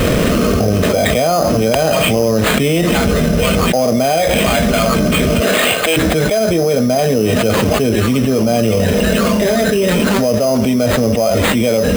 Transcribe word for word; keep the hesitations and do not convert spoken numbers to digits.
And back out, look at that, lowering speed, automatic. There's, there's got to be a way to manually adjust it too, because you can do it manually. Well, don't be messing with buttons. You got to